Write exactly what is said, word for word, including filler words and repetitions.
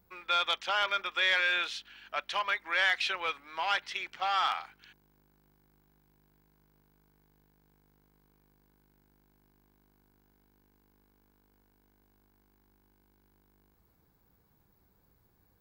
Uh, the tail end of there is atomic reaction with mighty power.